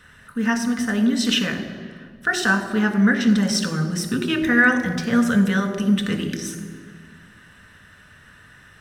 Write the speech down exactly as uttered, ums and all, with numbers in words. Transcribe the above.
We have some exciting news to share. First off, we have a merchandise store with spooky apparel and Tales Unveiled themed goodies.